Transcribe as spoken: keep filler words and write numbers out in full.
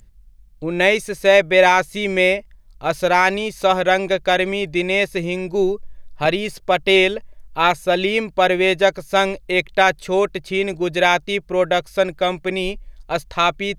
उन्नैस सए बेरासीमे, असरानी सह रङ्गकर्मी दिनेश हिंगू, हरीश पटेल आ सलीम परवेजक सङ्ग एकटा छोटछीन गुजराती प्रोडक्शन कम्पनी स्थापित कयलनि।